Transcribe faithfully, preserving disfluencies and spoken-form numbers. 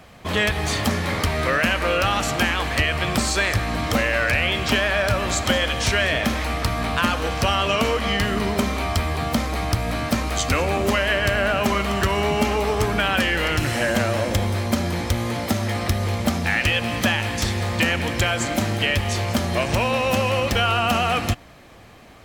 Get forever lost now, heaven sent, where angels better tread. I will follow you. There's nowhere I wouldn't go, not even hell. And if that devil doesn't get a hold